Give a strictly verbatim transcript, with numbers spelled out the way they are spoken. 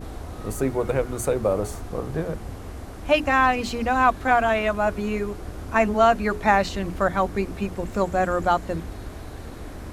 Let's see what they have to say about us. Let's do it. Hey guys, you know how proud I am of you. I love your passion for helping people feel better about them